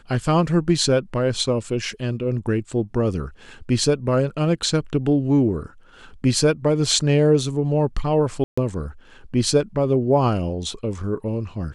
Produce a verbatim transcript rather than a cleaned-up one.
I found her beset by a selfish and ungrateful brother, beset by an unacceptable wooer, beset by the snares of a more powerful lover, beset by the wiles of her own heart.